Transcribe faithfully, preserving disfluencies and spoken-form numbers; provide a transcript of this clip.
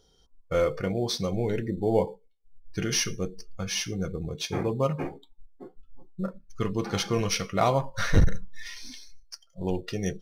Prie mūsų namų irgi buvo triušių, bet aš jų nebemačiau dabar. Na, turbūt kažkur nušakliavo. Laukiniai